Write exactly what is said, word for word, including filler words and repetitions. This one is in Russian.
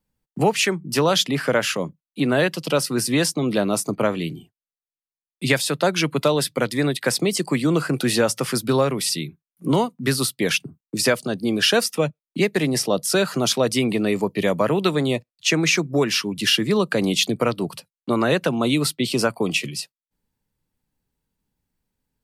В общем, дела шли хорошо, и на этот раз в известном для нас направлении. Я все так же пыталась продвинуть косметику юных энтузиастов из Белоруссии, но безуспешно. Взяв над ними шефство, я перенесла цех, нашла деньги на его переоборудование, чем еще больше удешевила конечный продукт. Но на этом мои успехи закончились.